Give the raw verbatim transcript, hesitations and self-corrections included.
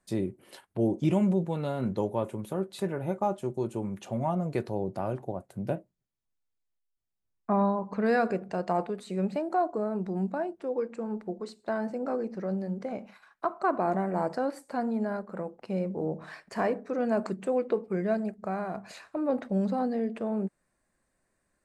그치. 뭐 이런 부분은 너가 좀 설치를 해가지고 좀 정하는 게 더 나을 것 같은데? 아, 그래야겠다. 나도 지금 생각은 뭄바이 쪽을 좀 보고 싶다는 생각이 들었는데, 아까 말한 라자스탄이나 그렇게 뭐, 자이푸르나 그쪽을 또 보려니까 한번 동선을 좀